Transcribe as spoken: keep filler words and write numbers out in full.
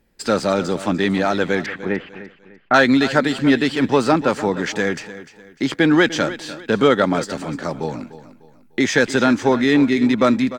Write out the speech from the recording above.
Ist das also, von dem hier alle Welt spricht? Eigentlich hatte ich mir dich imposanter vorgestellt. Ich bin Richard, der Bürgermeister von Carbon. Ich schätze dein Vorgehen gegen die Banditen